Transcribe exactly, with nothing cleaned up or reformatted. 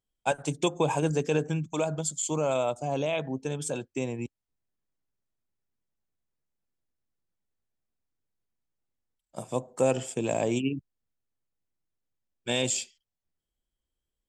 على التيك توك والحاجات زي كده، اتنين كل واحد ماسك صوره فيها لاعب والتاني بيسال التاني دي. افكر في لعيب. ماشي.